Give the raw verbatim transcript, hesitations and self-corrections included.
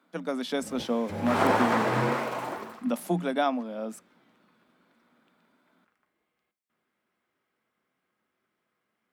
של כזה שש עשרה שעות, משהו כאילו דפוק לגמרי, אז